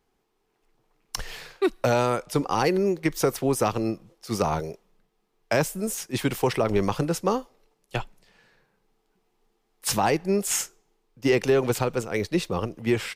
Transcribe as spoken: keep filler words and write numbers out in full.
äh, zum einen gibt es da zwei Sachen zu sagen. Erstens, ich würde vorschlagen, wir machen das mal. Ja. Zweitens, die Erklärung, weshalb wir es eigentlich nicht machen. Wir